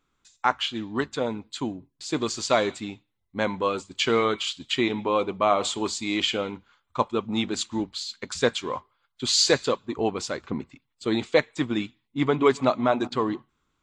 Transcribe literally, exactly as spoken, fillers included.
actually written to civil society members, the church, the chamber, the bar association, a couple of Nevis groups, et cetera, to set up the oversight committee. So effectively, even though it's not mandatory